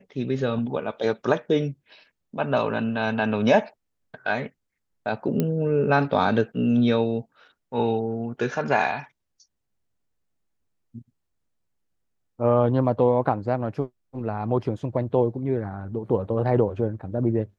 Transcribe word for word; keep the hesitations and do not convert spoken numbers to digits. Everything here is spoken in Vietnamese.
thì bây giờ gọi là bài hát Blackpink bắt đầu là là, là nổi nhất đấy, và cũng lan tỏa được nhiều ồ, tới khán giả. Ờ, nhưng mà tôi có cảm giác nói chung là môi trường xung quanh tôi cũng như là độ tuổi tôi thay đổi, cho nên cảm giác bây giờ